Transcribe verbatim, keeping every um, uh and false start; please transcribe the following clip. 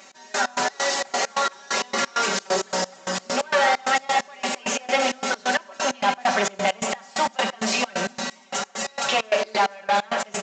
Una oportunidad para presentar esta super canción que la verdad es